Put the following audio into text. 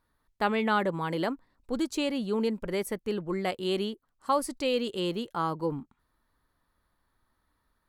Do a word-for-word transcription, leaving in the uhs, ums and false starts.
தமிழ்நாடு மாநிலம், புதுச்சேரி யூனியன் பிரதேசத்தில் உள்ள ஏரி ஹௌசுட்டேரி ஏரி ஆகும்.